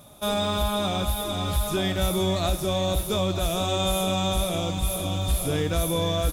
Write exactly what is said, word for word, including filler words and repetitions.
زینبو عذاب دادن، زینبو